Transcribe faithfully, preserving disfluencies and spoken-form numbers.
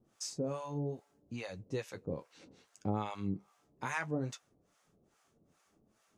so, yeah, difficult. Um, I have run into